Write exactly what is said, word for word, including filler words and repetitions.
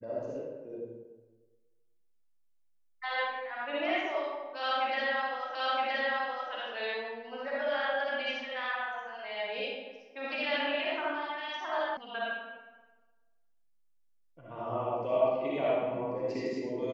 अभी मैं सो किधर जाऊँ किधर जाऊँ वो सोच रही हूँ। मुझे तो ज्यादातर बीच पे जाना पसंद है अभी, क्योंकि गर्मी के समय में अच्छा लगता है उधर। हाँ तो आप ठीक है, आप वहाँ पे अच्छी अच्छी फोटो